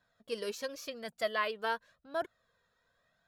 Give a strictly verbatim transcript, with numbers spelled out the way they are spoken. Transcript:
ꯂꯣꯏꯁꯪꯁꯤꯡꯅ ꯆꯂꯥꯏꯕ ꯃꯔꯨ